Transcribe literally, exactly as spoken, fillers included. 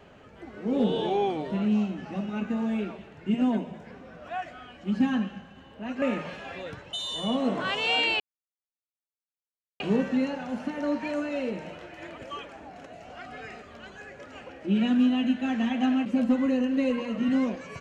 jump मारते हुए दिनो निशान ट्रैक पे और दो प्लेयर आउटसाइड होते हुए मीना मीना डी का ढाई डमाट सब पुढे रन दिनो